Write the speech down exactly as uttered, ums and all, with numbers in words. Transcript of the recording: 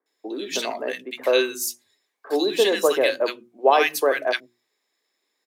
collusion on it, because collusion is like a, a widespread